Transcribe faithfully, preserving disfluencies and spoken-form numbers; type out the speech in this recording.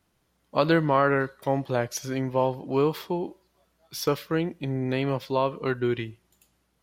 Other martyr complexes involve willful suffering in the name of love or duty.